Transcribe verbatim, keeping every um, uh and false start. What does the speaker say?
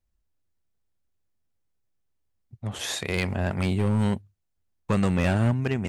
No sé, man, a mí yo cuando me da hambre me